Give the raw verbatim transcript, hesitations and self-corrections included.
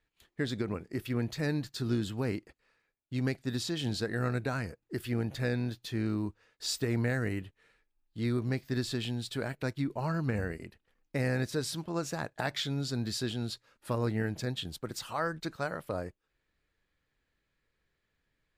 Here's a good one. If you intend to lose weight, you make the decisions that you're on a diet. If you intend to stay married, you make the decisions to act like you are married. And it's as simple as that. Actions and decisions follow your intentions, but it's hard to clarify.